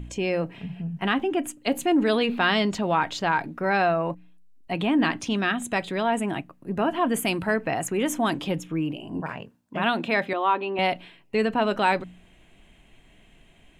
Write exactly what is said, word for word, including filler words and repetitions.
too. Mm-hmm. And I think it's it's been really fun to watch that grow. Again, that team aspect, realizing like we both have the same purpose. We just want kids reading. Right. I don't care if you're logging it through the public library